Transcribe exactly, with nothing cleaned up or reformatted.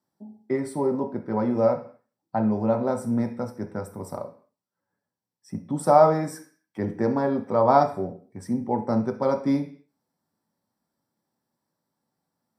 Eso es lo que te va a ayudar a lograr las metas que te has trazado. Si tú sabes que el tema del trabajo es importante para ti,